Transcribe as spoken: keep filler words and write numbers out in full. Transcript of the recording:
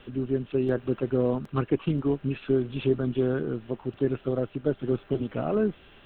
robił więcej jakby tego marketingu niż dzisiaj będzie wokół tej restauracji bez tego wspólnika, ale